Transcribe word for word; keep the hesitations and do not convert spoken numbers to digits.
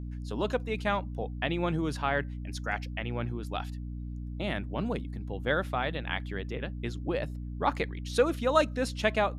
So look up the account, pull anyone who was hired, and scratch anyone who was left. And one way you can pull verified and accurate data is with Rocket Reach. So if you like this, check out